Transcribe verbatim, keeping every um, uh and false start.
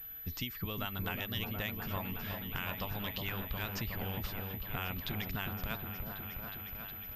Ik wil aan een herinnering denken van, uh, dat vond ik heel prettig, of uh, toen ik naar het pret